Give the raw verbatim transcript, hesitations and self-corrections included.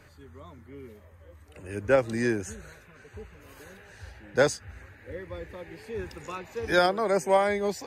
Shit, bro, I'm good. It definitely is. That's everybody talking shit. It's the box set. Yeah, I know. That's why I ain't gonna say.